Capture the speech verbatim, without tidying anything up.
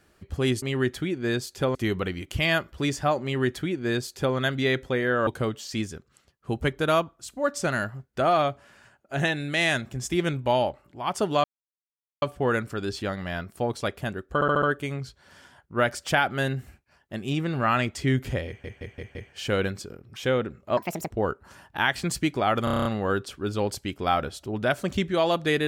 Please me retweet this, tell you, but if you can't, please help me retweet this till an N B A player or coach sees it. Who picked it up? SportsCenter, duh. And man, can Stephen ball? Lots of love poured in for this young man. Folks like Kendrick Perkins, Rex Chapman, and even Ronnie two K showed into showed up for some support. Actions speak louder than words. Results speak loudest. We'll definitely keep you all updated.